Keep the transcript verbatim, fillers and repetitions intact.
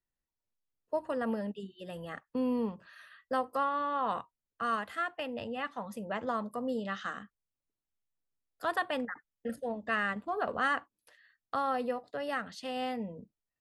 พวกพลเมืองดีอะไรเงี้ยอืมแล้วก็เอ่อถ้าเป็นในแง่ของสิ่งแวดล้อมก็มีนะคะ ก็จะเป็นแบบเป็นโครงการพวกแบบว่าเออยกตัวอย่างเช่น